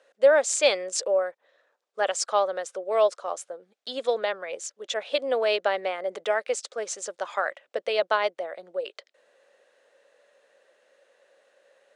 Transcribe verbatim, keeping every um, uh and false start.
There are sins, or, let us call them as the world calls them, evil memories, which are hidden away by man in the darkest places of the heart, but they abide there and wait.